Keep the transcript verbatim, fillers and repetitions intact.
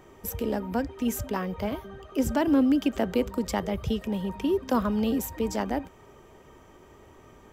इसके लगभग तीस प्लांट हैं। इस बार मम्मी की तबीयत कुछ ज़्यादा ठीक नहीं थी तो हमने इस पे ज़्यादा